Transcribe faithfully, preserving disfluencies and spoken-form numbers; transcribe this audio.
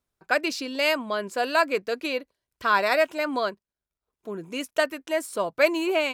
म्हाका दिशिल्लें मनसल्लो घेतकीर थाऱ्यार येतलें मन. पूण दिसता तितलें सोंपें न्ही हें.